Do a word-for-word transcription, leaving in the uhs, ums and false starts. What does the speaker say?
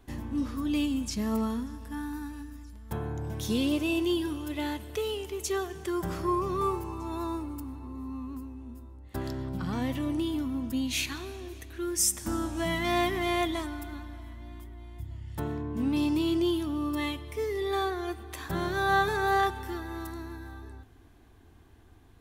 ভুলে যাওয়া গান কেড়ে নিও রাতের যত ঘুম, আরো নিও বিষাদগ্রস্ত বেলা, মেনে নিও একলা থাকা।